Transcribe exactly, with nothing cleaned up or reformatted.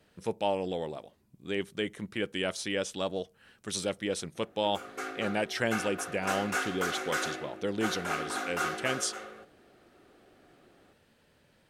football at a lower level. They they compete at the F C S level versus F B S in football, and that translates down to the other sports as well. Their leagues are not as, as intense.